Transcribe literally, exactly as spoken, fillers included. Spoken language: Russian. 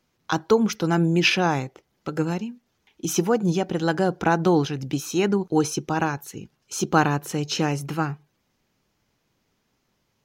о том, что нам мешает, поговорим? И сегодня я предлагаю продолжить беседу о сепарации. Сепарация, часть два.